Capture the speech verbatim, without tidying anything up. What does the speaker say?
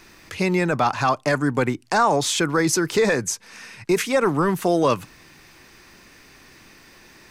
opinion about how everybody else should raise their kids. If he had a room full of